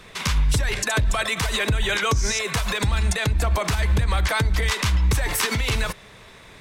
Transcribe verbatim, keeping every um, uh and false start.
Shake that body, cause you know you look neat. Have them on them top up like them a concrete. Sexy mean.